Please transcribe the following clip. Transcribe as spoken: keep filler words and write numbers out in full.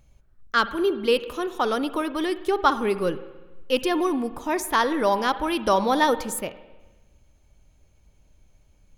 আপুনি ব্লেডখন সলনি কৰিবলৈ কিয় পাহৰি গ'ল? এতিয়া মোৰ মুখৰ ছাল ৰঙা পৰি দমলা উঠিছে!